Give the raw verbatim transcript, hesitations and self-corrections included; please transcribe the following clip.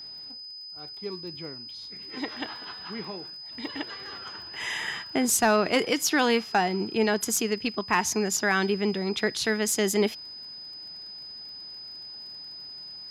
uh, kill the germs. We hope. And so it, it's really fun, you know, to see the people passing this around even during church services. And if